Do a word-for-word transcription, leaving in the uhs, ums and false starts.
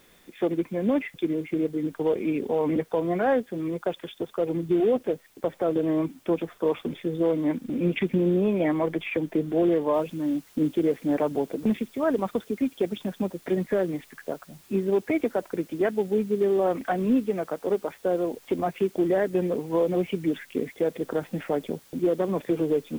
«Сон летняя ночь» Кирилла Серебренникова, и он мне вполне нравится. Но мне кажется, что, скажем, «Идиоты», поставленные тоже в прошлом сезоне, ничуть не менее, а может быть, в чем-то и более важные и интересные работы. На фестивале московские критики обычно смотрят провинциальные спектакли. Из вот этих открытий я бы выделила Онегина, который поставил Тимофей Кулябин в Новосибирске, в театре «Красный факел». Я давно слежу за этим